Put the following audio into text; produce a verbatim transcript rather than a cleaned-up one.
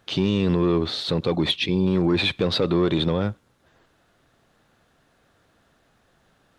Quino, Santo Agostinho, esses pensadores, não é?